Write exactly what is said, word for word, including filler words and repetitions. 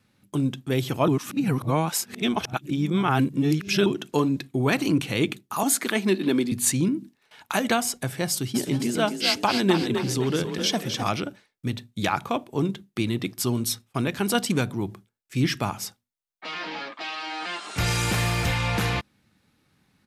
Und welche Rolle Ross immer eben an Liebschild und Wedding Cake ausgerechnet in der Medizin? All das erfährst du hier in dieser spannenden Episode der Chefetage mit Jakob und Benedikt Sohns von der Cansativa Group. Viel Spaß!